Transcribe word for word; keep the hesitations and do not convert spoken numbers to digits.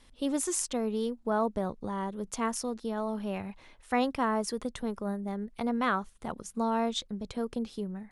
He was a sturdy, well-built lad with tousled yellow hair, frank eyes with a twinkle in them, and a mouth that was large and betokened humor.